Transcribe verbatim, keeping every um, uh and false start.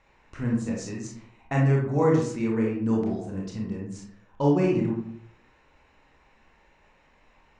Princesses and their gorgeously arrayed nobles and attendants awaited